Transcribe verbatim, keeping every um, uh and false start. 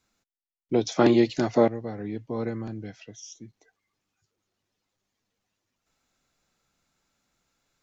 لطفاً یک نفر را برای بار من بفرستید.